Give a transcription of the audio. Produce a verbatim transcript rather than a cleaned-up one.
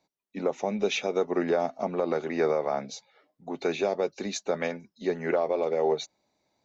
I la font deixà de brollar amb l'alegria d'abans, gotejava tristament i enyorava la veu estesa.